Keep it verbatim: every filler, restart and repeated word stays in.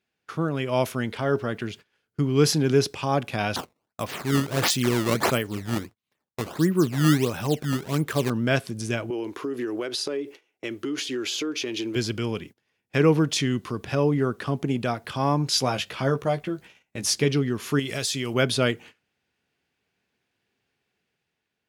currently offering chiropractors who listen to this podcast a free S E O website review. A free review will help you uncover methods that will improve your website and boost your search engine visibility. Head over to propelyourcompany.com slash chiropractor and schedule your free S E O website.